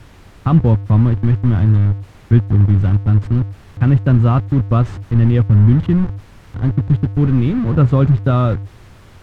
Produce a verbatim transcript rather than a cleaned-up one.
Hamburg komme, ich möchte mir eine Wildblumenwiese anpflanzen, kann ich dann Saatgut, was in der Nähe von München angezüchtet wurde, nehmen oder sollte ich da